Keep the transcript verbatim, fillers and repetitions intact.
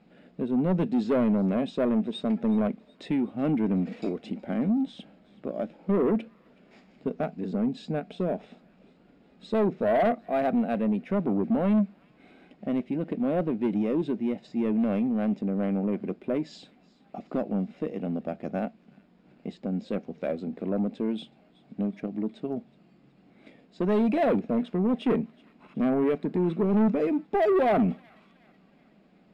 There's another design on there selling for something like two hundred and forty pounds, but I've heard that that design snaps off. So far I haven't had any trouble with mine, and if you look at my other videos of the F C oh nine ranting around all over the place, I've got one fitted on the back of that. It's done several thousand kilometres, no trouble at all. So there you go, thanks for watching. Now all you have to do is go on eBay and buy one!